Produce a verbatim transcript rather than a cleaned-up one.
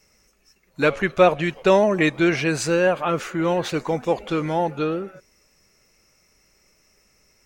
La plupart du temps, les deux geysers influencent le comportement de